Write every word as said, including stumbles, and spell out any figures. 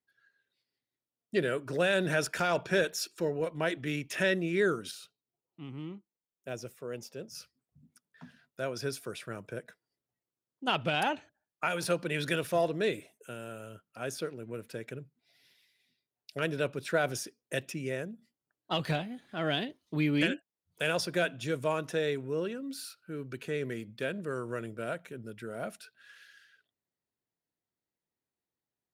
you know, Glenn has Kyle Pitts for what might be ten years. Mm-hmm. As a, for instance, that was his first round pick. Not bad. I was hoping he was going to fall to me. Uh, I certainly would have taken him. I ended up with Travis Etienne. Okay. All right. Oui, oui. And, and also got Javonte Williams, who became a Denver running back in the draft.